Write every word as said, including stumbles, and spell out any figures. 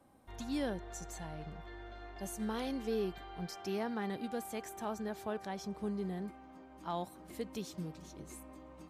dir zu zeigen, dass mein Weg und der meiner über sechstausend erfolgreichen Kundinnen auch für dich möglich ist.